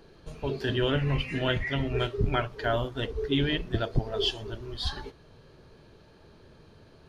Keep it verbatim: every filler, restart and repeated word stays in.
Posteriores nos muestran un marcado declive de la población del municipio.